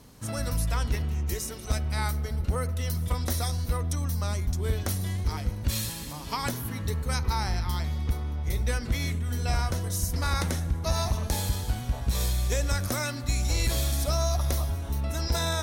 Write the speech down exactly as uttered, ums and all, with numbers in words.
When I'm standing, it seems like I've been working from Sangro to my twelve. I, my heart free to cry, I, I, in the middle of a smile. Oh, then I climb the hill, so the man.